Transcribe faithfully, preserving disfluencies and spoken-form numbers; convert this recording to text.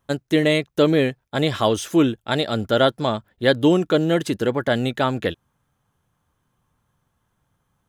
तिणें तमिळ आनी हावसफुल आनी अंतरात्मा ह्या दोन कन्नड चित्रपटांनी काम केलें.